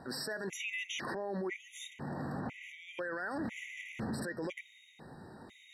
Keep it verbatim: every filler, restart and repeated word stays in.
The seventeen inch chrome wheels way around. Let's take a look.